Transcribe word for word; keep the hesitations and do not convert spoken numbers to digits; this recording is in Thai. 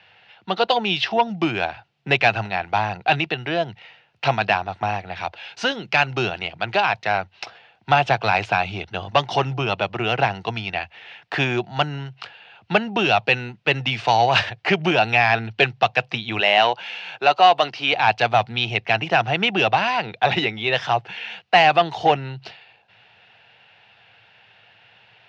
มันก็ต้องมีช่วงเบื่อในการทำงานบ้างอันนี้เป็นเรื่องธรรมดามากๆนะครับซึ่งการเบื่อเนี่ยมันก็อาจจะมาจากหลายสาเหตุเนอะบางคนเบื่อแบบเรื้อรังก็มีนะคือมันมันเบื่อเป็นเป็น default อะคือเบื่องานเป็นปกติอยู่แล้วแล้วก็บางทีอาจจะแบบมีเหตุการณ์ที่ทำให้ไม่เบื่อบ้างอะไรอย่างนี้นะครับแต่บางคน